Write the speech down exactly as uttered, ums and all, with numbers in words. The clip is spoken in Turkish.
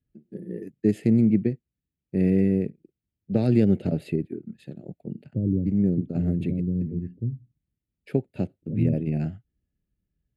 Eee, de senin gibi, eee, Dalyan'ı tavsiye ediyorum mesela o konuda. Dalyan. Bilmiyorum daha önce Kesinlikle Dalyan'a da gittin mi? gittim. Çok tatlı bir yer ya.